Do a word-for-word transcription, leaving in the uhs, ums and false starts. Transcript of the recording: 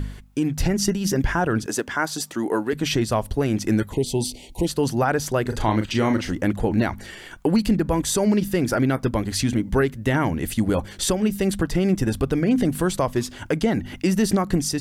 intensities and patterns as it passes through or ricochets off planes in the crystal's crystal's lattice-like atomic geometry, end quote. Now, we can debunk so many things, I mean not debunk, excuse me, break down, if you will, so many things pertaining to this, but the main thing first off is, again, is this not consistent